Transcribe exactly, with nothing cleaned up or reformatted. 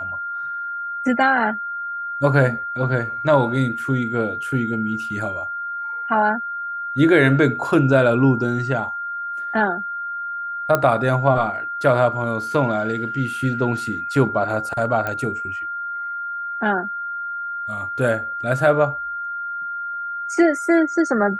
吗知道啊。？OK OK，那我给你出一个出一个谜题，好吧？好啊。一个人被困在了路灯下，嗯。他打电话叫他朋友送来了一个必须的东西，就把他才把他救出去。嗯。啊，对，来猜吧。是是是什么